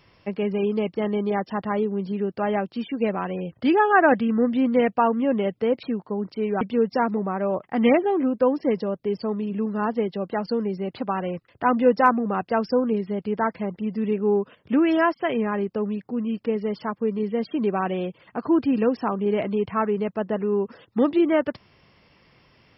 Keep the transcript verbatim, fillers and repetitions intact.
ကယ်ဆယ်ရေးနဲ့ပြန်လည်နေရာချထားရေးဝန်ကြီးတို့တွားရောက်ကြည့်ရှုခဲ့ပါတယ်။အဓိကကတော့ဒီမွန်ပြည်နယ်ပေါင်မြို့နယ်သဲဖြူကုန်းကျေးရွာပြိုကျမှုမှာတော့အနည်းဆုံးလူသုံးဆယ်ကျော်သေဆုံးပြီးလူငါးဆယ်ကျော်ပျောက်ဆုံးနေဆဲဖြစ်ပါတယ်။တောင်ပြိုကျမှုမှာပျောက်ဆုံးနေဆဲဒေသခံပြည်သူတွေကိုလူအင်အားစက်အင်အားတွေသုံးပြီးကူညီကယ်ဆယ်ရှာဖွေနေဆဲရှိနေပါတယ်။အခုထိလှုပ်ဆောင်နေတဲ့အနေအထားတွေနဲ့ပတ်သက်လို့မွန်ပြည်နယ်